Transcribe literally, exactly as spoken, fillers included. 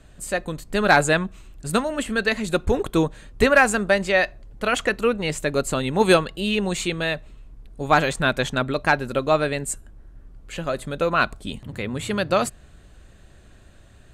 sekund tym razem. Znowu musimy dojechać do punktu. Tym razem będzie troszkę trudniej z tego, co oni mówią i musimy uważać na, też na blokady drogowe, więc przechodźmy do mapki. Ok, musimy dostać